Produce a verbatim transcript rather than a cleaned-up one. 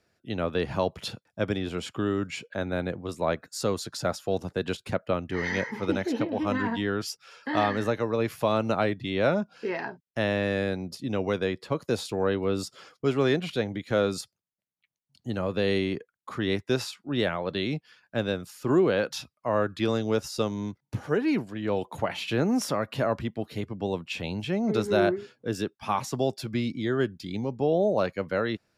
you know, they helped Ebenezer Scrooge, and then it was like so successful that they just kept on doing it for the next couple yeah. hundred years. Um, is like a really fun idea. Yeah. And, you know, where they took this story was was really interesting because, you know, they create this reality and then through it are dealing with some pretty real questions. Are are people capable of changing? Does mm-hmm. that, is it possible to be irredeemable? Like a very